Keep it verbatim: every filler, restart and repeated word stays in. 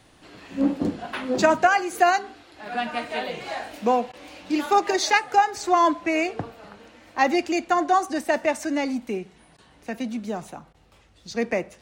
Tu entends, Alison? Bon, il faut que chaque homme soit en paix avec les tendances de sa personnalité. Ça fait du bien, ça. Je répète.